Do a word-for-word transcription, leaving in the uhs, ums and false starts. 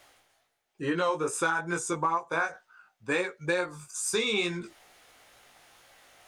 You know the sadness about that? They, they've seen